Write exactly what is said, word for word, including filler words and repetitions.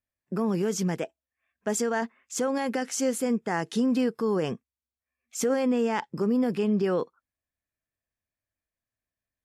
ごごよじまで。場所は障害学習センター金龍公園。省エネやゴミの減量、